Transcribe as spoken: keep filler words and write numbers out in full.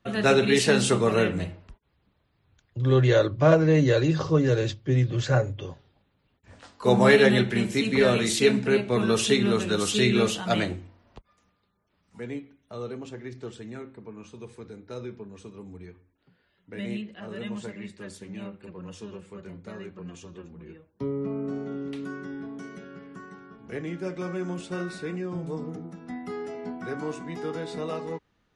Date prisa en socorrerme. Gloria al Padre, y al Hijo, y al Espíritu Santo. Como era en el principio, ahora y siempre, por los siglos de los siglos. Amén. Venid, adoremos a Cristo el Señor, que por nosotros fue tentado y por nosotros murió. Venid, adoremos a Cristo el Señor, que por nosotros fue tentado y por nosotros murió. Venid, aclamemos al Señor, demos vítores a la roca.